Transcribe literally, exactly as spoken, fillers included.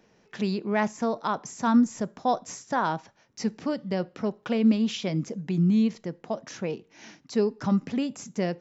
wrestle up some support staff to put the proclamation beneath the portrait to complete the